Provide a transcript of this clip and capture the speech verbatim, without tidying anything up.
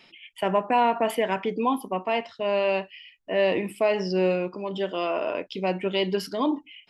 Ça va pas passer rapidement, ça va pas être euh, euh, une phase, euh, comment dire, euh, qui va durer deux secondes.